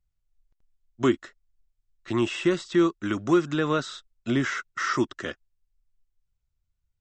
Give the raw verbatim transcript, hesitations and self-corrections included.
Бык. К несчастью, любовь для вас лишь шутка.